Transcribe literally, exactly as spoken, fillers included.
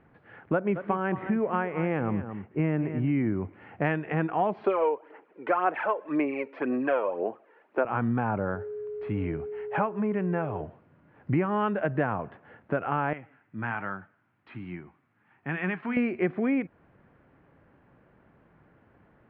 Let me find who I am in you. And, and also, God, help me to know that I matter to you. Help me to know, beyond a doubt, that I matter to you. And, and if we if we